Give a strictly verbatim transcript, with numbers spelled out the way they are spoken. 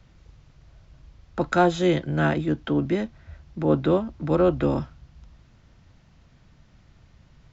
покажи на ютубе бодо бородо